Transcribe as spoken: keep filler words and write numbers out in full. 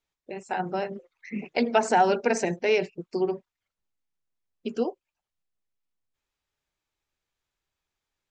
pensando en el pasado, el presente y el futuro. ¿Y tú?